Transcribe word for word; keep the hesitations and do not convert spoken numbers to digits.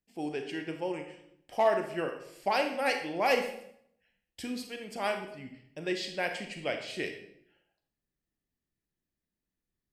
Fool, that you're devoting part of your finite life to spending time with you, and they should not treat you like shit.